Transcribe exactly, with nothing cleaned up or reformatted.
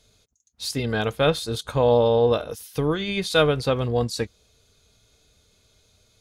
Steam manifest is called three seven seven one six.